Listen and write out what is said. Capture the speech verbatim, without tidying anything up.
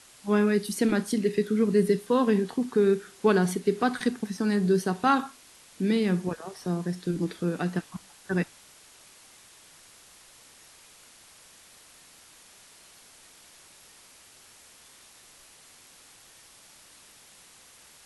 Ouais, ouais, tu sais, Mathilde, elle fait toujours des efforts et je trouve que, voilà, c'était pas très professionnel de sa part, mais euh, voilà, ça reste notre alternative.